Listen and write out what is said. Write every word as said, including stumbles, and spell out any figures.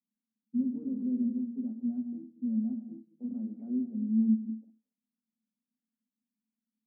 No puedo creer en posturas nazis, neonazis o radicales de ningún tipo.